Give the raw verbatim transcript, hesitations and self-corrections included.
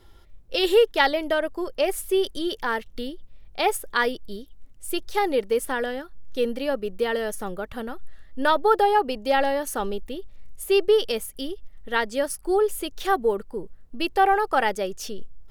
ଏହି କ୍ୟାଲେଣ୍ଡରକୁ S C E R T, S I E, ଶିକ୍ଷା ନିର୍ଦ୍ଦେଶାଳୟ, କେନ୍ଦ୍ରୀୟ ବିଦ୍ୟାଳୟ ସଂଗଠନ, ନବୋଦୟ ବିଦ୍ୟାଳୟ ସମିତି, ସି ବି ଏସ୍ ଇ, ରାଜ୍ୟ ସ୍କୁଲ ଶିକ୍ଷା ବୋର୍ଡ଼କୁ ବିତରଣ କରାଯାଇଛି ।